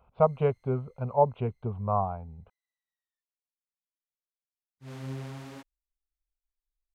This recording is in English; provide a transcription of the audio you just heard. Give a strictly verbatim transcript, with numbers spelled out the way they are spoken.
Subjective and objective mind.